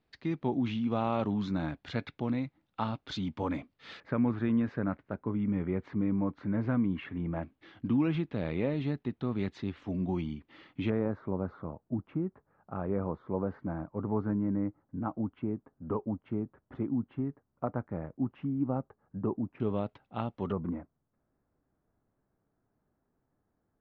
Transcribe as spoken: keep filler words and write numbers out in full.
používá různé předpony a přípony. Samozřejmě se nad takovými věcmi moc nezamýšlíme. Důležité je, že tyto věci fungují, že je sloveso učit a jeho slovesné odvozeniny naučit, doučit, přiučit a také učívat, doučovat a podobně.